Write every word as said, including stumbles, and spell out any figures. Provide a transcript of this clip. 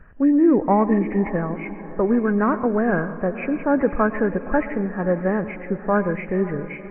We knew all these details, but we were not aware that since our departure the question had advanced to farther stages.